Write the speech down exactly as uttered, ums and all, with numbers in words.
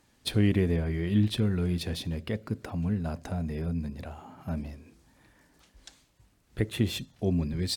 저일에 대하여 일절 너희 자신의 깨끗함을 나타내었느니라. 아멘. 백칠십오 문